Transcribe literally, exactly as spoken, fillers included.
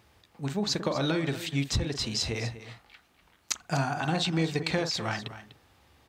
we've also got a load of utilities here. Uh, and as you move the cursor around,